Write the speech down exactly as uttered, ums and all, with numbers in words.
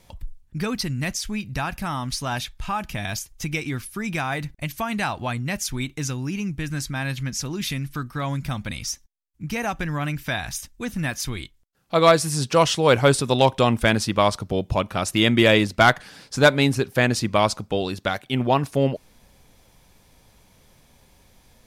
Go to netsuite.com slash podcast to get your free guide and find out why NetSuite is a leading business management solution for growing companies. Get up and running fast with NetSuite. Hi guys, this is Josh Lloyd, host of the Locked On Fantasy Basketball podcast. The N B A is back, so that means that fantasy basketball is back in one form